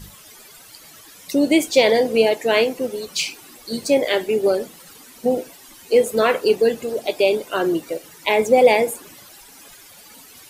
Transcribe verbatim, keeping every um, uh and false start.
Through this channel, we are trying to reach each and everyone who is not able to attend our meetup, as well as